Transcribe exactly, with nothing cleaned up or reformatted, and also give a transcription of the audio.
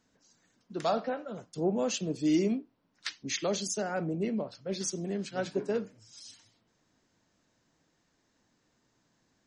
מדובר כאן על התרומה שמביאים משלוש עשרה המינים או חמש עשרה מינים שרש כותב.